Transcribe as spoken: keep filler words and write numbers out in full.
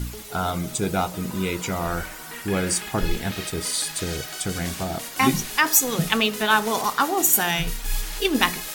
um, to adopt an E H R was part of the impetus to, to ramp up. Absolutely. I mean, but I will I will say, even back